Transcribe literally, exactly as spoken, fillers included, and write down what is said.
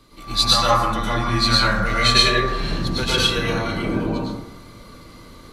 Stuff and companies are in great shape, especially uh,